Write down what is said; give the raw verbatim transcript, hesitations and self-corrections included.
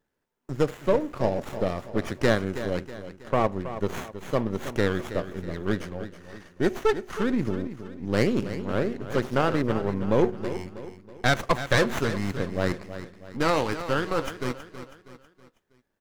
The phone call stuff, which again is like probably the, some of the scary stuff in the original, it's like pretty lame, right? It's like not even remotely as offensive even. Like, no, it's very much like